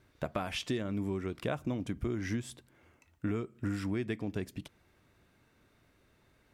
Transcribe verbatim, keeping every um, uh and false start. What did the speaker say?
T'as pas acheté un nouveau jeu de cartes, non, tu peux juste le, le jouer dès qu'on t'a expliqué.